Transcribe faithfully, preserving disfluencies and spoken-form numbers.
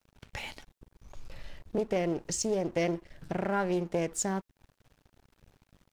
Miten sienten ravinteet saa